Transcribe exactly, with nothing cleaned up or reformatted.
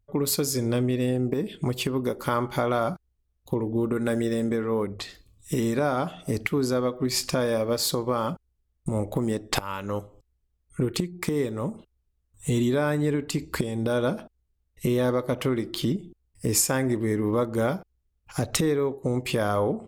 ku lusozi Namirembe mu kibuga Kampala ku luguudo Namirembe Road era etuuza abakristaayo abasoba mu nkumi ettaano. Lutikko eno eriraanye lutikko endala ey'Abakatoliki esangibwa e Lubaga ate era okumpi awo